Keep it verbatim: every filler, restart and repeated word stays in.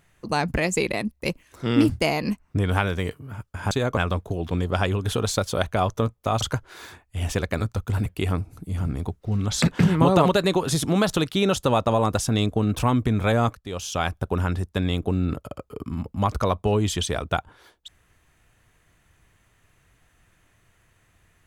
jotain presidentti. Hmm. Miten? Niin, hän jotenkin, hän, kun häneltä on kuultu niin vähän julkisuudessa, että se on ehkä auttanut taas, koska eihän sielläkään nyt ole kyllä ainakin ihan, ihan niin kuin kunnossa. mutta mutta niin kuin, siis mun mielestä oli kiinnostavaa tavallaan tässä niin kuin Trumpin reaktiossa, että kun hän sitten niin kuin matkalla pois jo sieltä